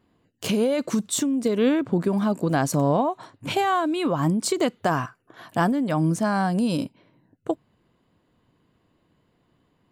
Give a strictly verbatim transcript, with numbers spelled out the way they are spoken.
개구충제를 복용하고 나서 폐암이 완치됐다라는 영상이